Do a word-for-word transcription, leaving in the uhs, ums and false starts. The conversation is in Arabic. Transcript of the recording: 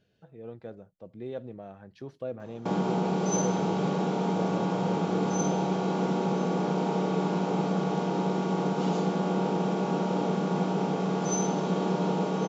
هي لون كذا. طب ليه يا ابني؟ ما هنشوف. طيب هنعمل